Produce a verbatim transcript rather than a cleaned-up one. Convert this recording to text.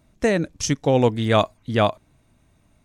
teen psykologia- ja